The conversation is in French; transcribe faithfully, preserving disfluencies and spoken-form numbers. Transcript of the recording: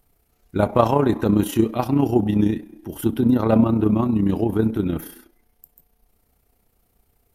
La parole est à Monsieur Arnaud Robinet, pour soutenir l'amendement numéro vingt-neuf.